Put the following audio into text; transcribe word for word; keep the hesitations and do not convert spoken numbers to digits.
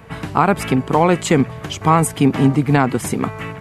arapskim prolećem, španskim indignadosima.